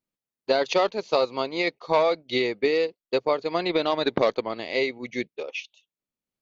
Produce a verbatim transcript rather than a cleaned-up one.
در چارت سازمانی کا گه به دپارتمانی به نام دپارتمان A وجود داشت.